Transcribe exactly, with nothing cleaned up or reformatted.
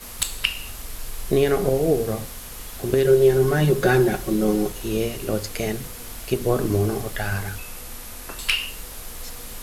Nino Ouru obedo nino ma Uganda onongo iye loc keny ki bot muno otara.